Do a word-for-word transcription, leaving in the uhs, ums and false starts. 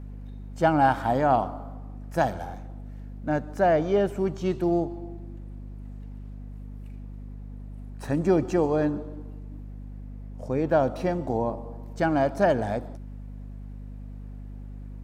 将来还要再来。那在耶稣基督成就救恩，回到天国，将来再来